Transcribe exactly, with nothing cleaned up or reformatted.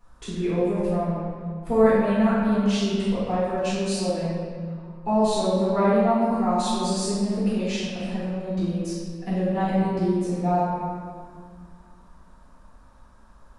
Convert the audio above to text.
to be overthrown, for it may not be achieved but by virtuous living. Also, the writing on the cross was a signification of heavenly deeds and of knightly deeds in battle.